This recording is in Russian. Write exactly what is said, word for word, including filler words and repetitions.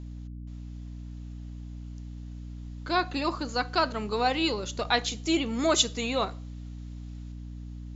как леха за кадром говорила что а четыре мочит ее